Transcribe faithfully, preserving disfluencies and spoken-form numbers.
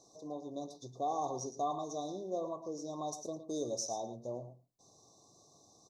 de movimento de carros e tal, mas ainda é uma coisinha mais tranquila, sabe? Então,